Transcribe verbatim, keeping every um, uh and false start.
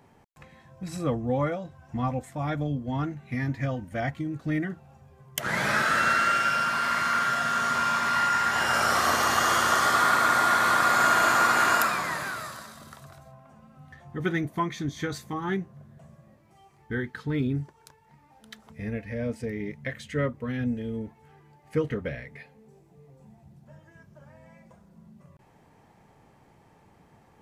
This is a Royal Model five oh one handheld vacuum cleaner. Everything functions just fine, very clean, and it has a extra brand new filter bag.